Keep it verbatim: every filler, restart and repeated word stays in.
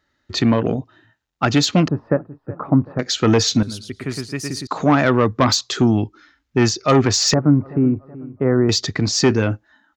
model, I just want to set the context for listeners because this is quite a robust tool. There's over seventy areas to consider